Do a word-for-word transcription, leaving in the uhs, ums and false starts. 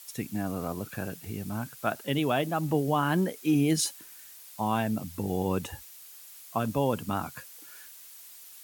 now that I look at it here, Mark. But anyway, number one is I'm bored. I'm bored, Mark.